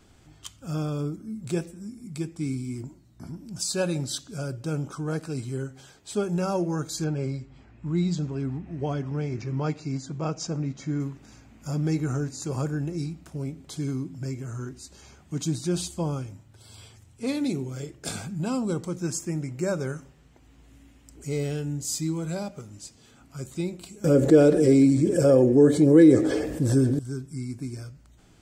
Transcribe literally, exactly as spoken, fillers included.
uh, get, get the settings uh, done correctly here. So it now works in a reasonably wide range. In my case, about seventy-two uh, megahertz to one hundred eight point two megahertz, which is just fine. Anyway, now I'm going to put this thing together and see what happens. I think I've got a uh, working radio. The, the, the, the uh,